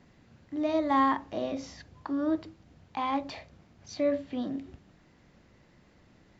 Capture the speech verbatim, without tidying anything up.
Leila is good at surfing.